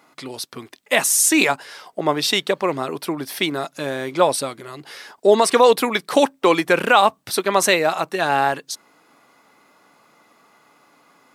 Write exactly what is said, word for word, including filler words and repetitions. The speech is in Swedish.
Glas punkt se om man vill kika på de här otroligt fina eh, glasögonen. Och om man ska vara otroligt kort och lite rapp så kan man säga att det är